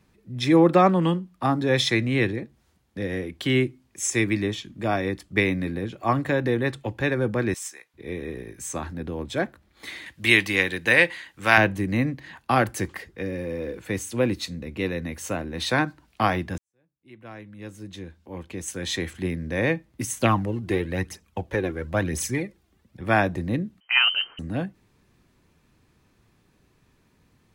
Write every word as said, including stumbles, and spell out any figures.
Giordano'nun Andrea Chenieri e, ki sevilir, gayet beğenilir. Ankara Devlet Opera ve Balesi e, sahnede olacak. Bir diğeri de Verdi'nin artık e, festival içinde gelenekselleşen Ayda'sı. İbrahim Yazıcı Orkestra şefliğinde İstanbul Devlet Opera ve Balesi Verdi'nin